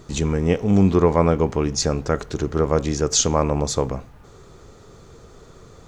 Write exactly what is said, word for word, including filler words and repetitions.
Widzimy nieumundurowanego policjanta, który prowadzi zatrzymaną osobę.